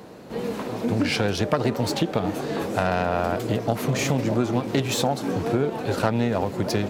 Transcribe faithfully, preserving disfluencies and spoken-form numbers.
Donc je n'ai pas de réponse type euh, et en fonction du besoin et du centre, on peut être amené à recruter